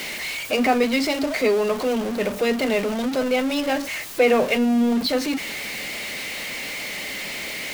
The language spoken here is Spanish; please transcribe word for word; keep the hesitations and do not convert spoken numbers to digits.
En cambio yo siento que uno como mujer puede tener un montón de amigas, pero en muchas situaciones